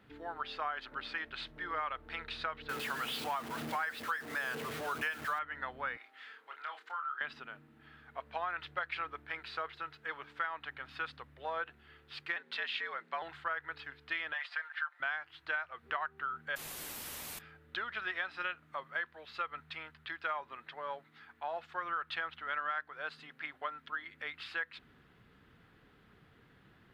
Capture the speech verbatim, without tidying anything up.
former sites and proceeded to spew out a pink substance from his slot for five straight minutes before then driving away, with no further incident. Upon inspection of the pink substance, it was found to consist of blood, skin tissue, and bone fragments whose D N A signature matched that of Doctor S. Due to the incident of April seventeenth, two thousand twelve, all further attempts to interact with S C P one three eight six